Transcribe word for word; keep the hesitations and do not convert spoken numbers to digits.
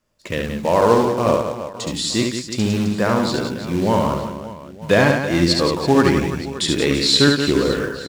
can borrow up to sixteen thousand yuan. That is according to a circular